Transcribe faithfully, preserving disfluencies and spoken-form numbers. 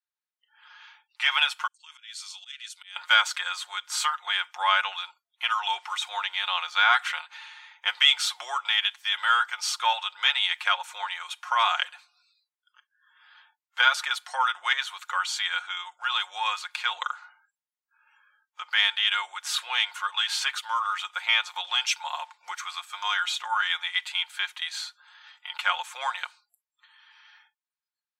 Given his proclivities as a ladies' man, Vasquez would certainly have bridled an interloper's horning in on his action, and being subordinated to the Americans scalded many a Californio's pride. Vasquez parted ways with Garcia, who really was a killer. The bandito would swing for at least six murders at the hands of a lynch mob, which was a familiar story in the eighteen fifties in California.